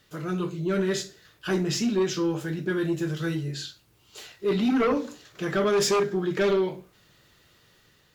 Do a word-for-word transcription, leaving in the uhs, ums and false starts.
Fernando Quiñones, Jaime Siles o Felipe Benítez Reyes. El libro, que acaba de ser publicado